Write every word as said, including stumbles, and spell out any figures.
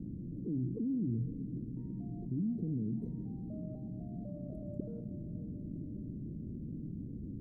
Ooh. We can make